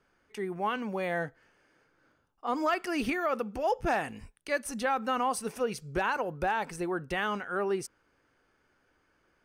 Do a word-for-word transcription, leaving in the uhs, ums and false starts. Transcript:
One where unlikely hero, the bullpen, gets the job done. Also, the Phillies battle back as they were down early.